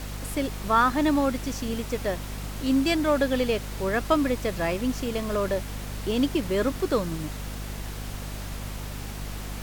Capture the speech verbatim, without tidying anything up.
സിൽ വാഹനമോടിച്ച് ശീലിച്ചിട്ട് ഇന്ത്യൻ റോഡുകളിലെ കുഴപ്പം പിടിച്ച ഡ്രൈവിംഗ് ശീലങ്ങളോട് എനിക്ക് വെറുപ്പ് തോന്നുന്നു.